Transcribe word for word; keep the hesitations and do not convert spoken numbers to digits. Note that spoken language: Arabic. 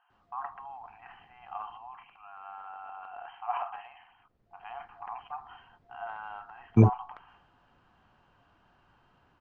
برضو نفسي ازور آه، الصراحه باريس، فاهم، في فرنسا. آه، باريس